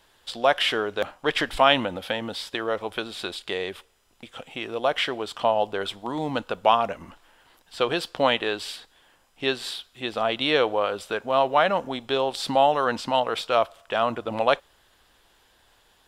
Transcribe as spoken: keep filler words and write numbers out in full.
lecture that Richard Feynman, the famous theoretical physicist, gave. He, he, the lecture was called "There's Room at the Bottom." So his point is, his his idea was that, well, why don't we build smaller and smaller stuff down to the molecular